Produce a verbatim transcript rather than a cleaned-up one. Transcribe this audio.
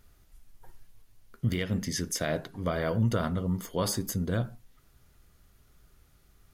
Während dieser Zeit war er unter anderem Vorsitzender